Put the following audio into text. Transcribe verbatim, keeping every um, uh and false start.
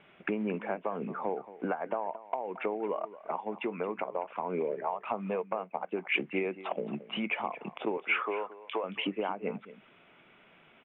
边境开放以后来到澳洲了，然后就没有找到房源，然后他们没有办法就直接从机场坐车做完 P C R 检测，